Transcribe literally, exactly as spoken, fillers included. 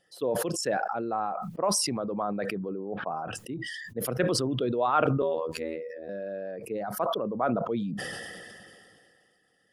So, forse alla prossima domanda che volevo farti. Nel frattempo saluto Edoardo che, eh, che ha fatto una domanda poi